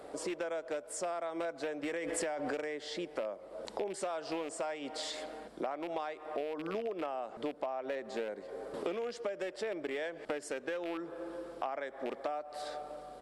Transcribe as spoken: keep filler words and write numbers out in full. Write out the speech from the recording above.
Consideră că țara merge în direcția greșită. Cum s-a ajuns aici, la numai o lună după alegeri? În unsprezece decembrie, P S D-ul a repurtat